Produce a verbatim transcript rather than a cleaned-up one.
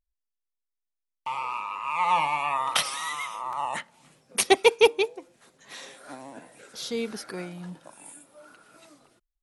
Sheba scream.